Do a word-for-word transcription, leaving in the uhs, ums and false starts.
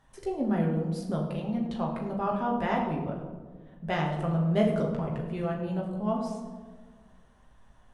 sitting in my room smoking and talking about how bad we were. Bad from a medical point of view, I mean, of course.